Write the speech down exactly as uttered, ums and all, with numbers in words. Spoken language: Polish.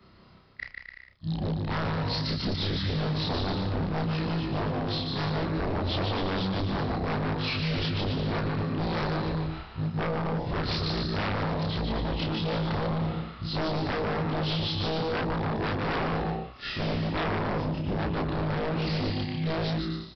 Jest